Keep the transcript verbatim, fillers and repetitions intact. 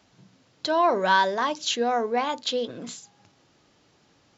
Dora likes your red jeans.